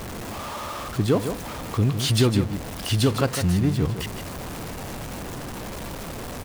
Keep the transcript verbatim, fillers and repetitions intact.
그죠? 그건 기적이, 기적 같은 일이죠.